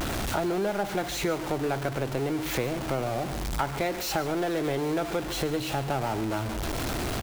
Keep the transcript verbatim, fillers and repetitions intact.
En una reflexió com la que pretenem fer, però, aquest segon element no pot ser deixat a banda.